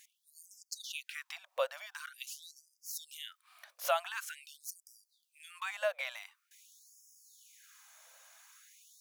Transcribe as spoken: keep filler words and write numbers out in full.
शिकेतील पदवीधर असलेला सुन्या चांगल्या संधीसाठी मुंबईला गेले.